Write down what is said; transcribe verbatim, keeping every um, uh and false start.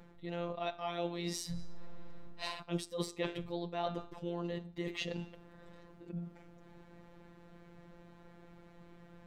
You know, I, I always, I'm still skeptical about the porn addiction.